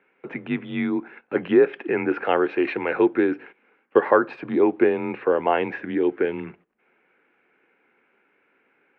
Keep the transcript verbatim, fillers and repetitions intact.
to give you a gift in this conversation. My hope is for hearts to be open, for our minds to be open,